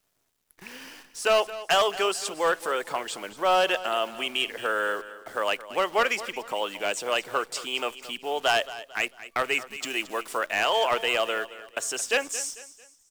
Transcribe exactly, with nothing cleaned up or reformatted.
So Elle goes to work for Congresswoman Rudd. Um, we meet her, her like, what, what are these people called, you guys? They're like her team of people that, I, are they, do they work for Elle? Are they other assistants?